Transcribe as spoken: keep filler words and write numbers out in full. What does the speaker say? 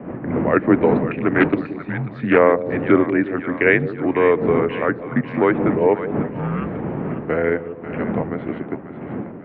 im Normalfall tausend Kilometer sind sie ja entweder der Drehzahl begrenzt oder der Schaltblitz leuchtet auf. Bei, ich glaube damals, also bei